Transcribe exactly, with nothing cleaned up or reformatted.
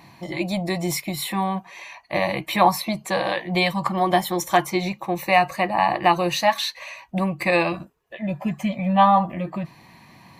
guide de discussion, euh, et puis ensuite euh, les recommandations stratégiques qu'on fait après la, la recherche. Donc euh, le côté humain, le côté